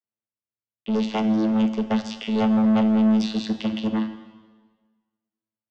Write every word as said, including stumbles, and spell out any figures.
Les familles ont été particulièrement malmenées sous ce quinquennat.